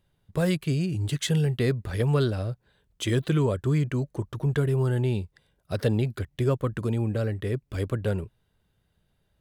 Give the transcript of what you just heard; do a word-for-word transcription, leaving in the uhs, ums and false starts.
అబ్బాయికి ఇంజెక్షన్లంటే భయం వల్ల చేతులు అటూ ఇటూ కొట్టుకుంటాడేమోనని అతన్ని గట్టిగా పట్టుకొని ఉండాలంటే భయపడ్డాను.